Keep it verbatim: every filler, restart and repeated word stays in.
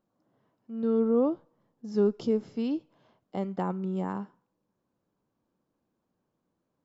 Nurul Zulkifli and Damia